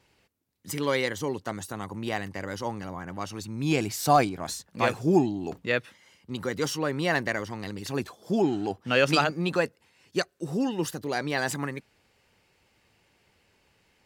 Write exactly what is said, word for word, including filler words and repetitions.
silloin ei edes ollut tämmöistä sanaa kuin mielenterveysongelmainen, vaan se olisi mielisairas tai Jep. hullu. Jep. Niin kuin, että jos sulla oli mielenterveysongelmia, sä olit hullu. No jos niin, vähän... niin kuin, että, ja hullusta tulee mieleen semmoinen...